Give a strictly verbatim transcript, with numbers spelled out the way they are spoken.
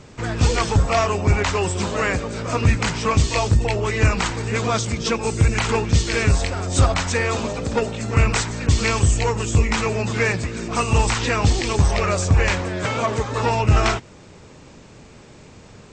Another battle when it goes to rent. I'm leaving drunk about four A M They watch me jump up in the golden fence. Top down with the pokey rims. Now I'm swerving so you know I'm bent. I lost count, who knows what I spent. I recall now.